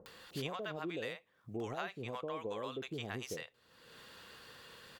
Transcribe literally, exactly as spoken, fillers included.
সিহঁতে ভাবিলে বুঢ়াই সিহঁতৰ গৰল দেখি হাঁহিছে।